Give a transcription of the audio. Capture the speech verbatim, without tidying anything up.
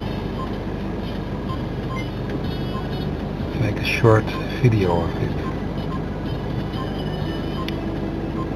Make a short video of it.